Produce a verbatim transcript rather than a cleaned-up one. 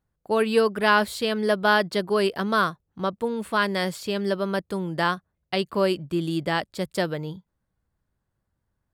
ꯀꯣꯔꯤꯌꯣꯒ꯭ꯔꯥꯐ ꯁꯦꯝꯂꯕ ꯖꯒꯣꯏ ꯑꯃ ꯃꯄꯨꯡ ꯐꯥꯅ ꯁꯦꯝꯂꯕ ꯃꯇꯨꯡꯗ ꯑꯩꯈꯣꯏ ꯗꯤꯜꯂꯤꯗ ꯆꯠꯆꯕꯅꯤ꯫